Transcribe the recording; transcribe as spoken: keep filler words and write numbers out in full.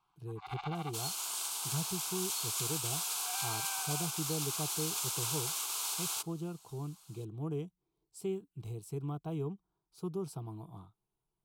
ᱨᱮ ᱯᱷᱮᱯᱲᱟ ᱨᱮᱭᱟᱜ ᱜᱷᱟᱹᱴᱤ ᱠᱚᱭ ᱮᱥᱮᱨ ᱮᱫᱟ ᱟᱨ ᱥᱟᱫᱟᱥᱤᱫᱟᱹ ᱞᱮᱠᱟᱛᱮ ᱮᱛᱚᱦᱚᱵ ᱮᱠᱥᱯᱳᱡᱟᱨ ᱠᱷᱚᱱ ᱜᱮᱞᱢᱚᱲᱮ ᱥᱮ ᱰᱷᱮᱨ ᱥᱮᱨᱢᱟ ᱛᱟᱭᱚᱢ ᱥᱚᱫᱚᱨ ᱥᱟᱢᱟᱝᱚᱜᱼᱟ ᱾